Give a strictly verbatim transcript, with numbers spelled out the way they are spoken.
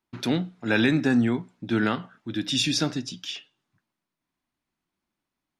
Le coton, la laine d'agneau, de lin ou de tissus synthétiques.